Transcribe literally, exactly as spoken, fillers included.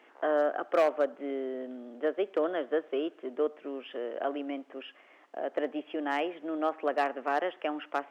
uh, à prova de, de azeitonas, de azeite, de outros uh, alimentos uh, tradicionais no nosso Lagar de Varas, que é um espaço